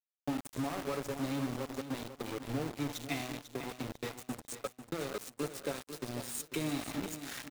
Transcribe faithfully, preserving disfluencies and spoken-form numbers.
Smart, what does it mean? What does it mean for your mortgage and your investments? But first, let's go to the scams.